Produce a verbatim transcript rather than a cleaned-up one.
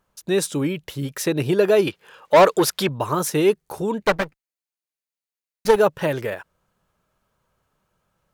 उसने सुई ठीक से नहीं लगाई और उसकी बांह से खून टपक जगह फैल गया।